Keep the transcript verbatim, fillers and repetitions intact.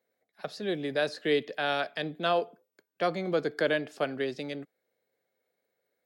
Absolutely, that's great. Uh, and now, talking about the current fundraising, and